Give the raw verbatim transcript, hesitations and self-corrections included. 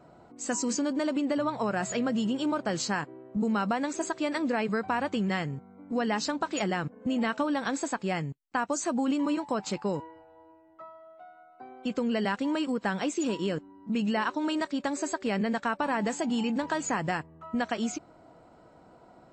Sa susunod na labindalawang oras ay magiging immortal siya. Bumaba ng sasakyan ang driver para tingnan. Wala siyang pakialam, ninakaw lang ang sasakyan. Tapos habulin mo yung kotse ko. Itong lalaking may utang ay si Hale. Bigla akong may nakitang sasakyan na nakaparada sa gilid ng kalsada. Nakaisip